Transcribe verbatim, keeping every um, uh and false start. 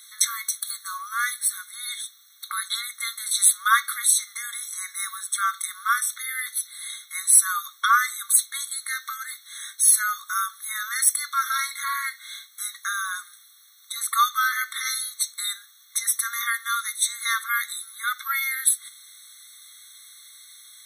tried to get no likes or views or anything. It's just my Christian duty, and it was dropped in my spirit, and so I am speaking up on it. So um yeah, let's get behind her and um just go by her page and just to let her know that you have her in your prayers.